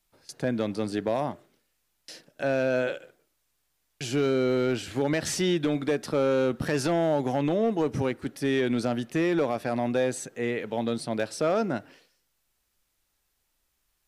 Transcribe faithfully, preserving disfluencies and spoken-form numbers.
stand on Zanzibar. Euh, je, je vous remercie donc d'être euh, présents en grand nombre pour écouter nos invités, Laura Fernandez et Brandon Sanderson.